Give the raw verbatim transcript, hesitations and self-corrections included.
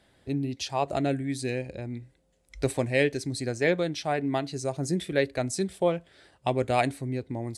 in die Chartanalyse ähm, davon hält, das muss jeder selber entscheiden. Manche Sachen sind vielleicht ganz sinnvoll, aber da informiert man uns